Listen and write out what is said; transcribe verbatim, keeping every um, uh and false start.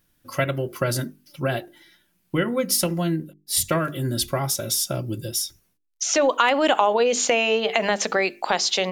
credible present threat. Where would someone start in this process uh, with this? So I would always say, and that's a great question,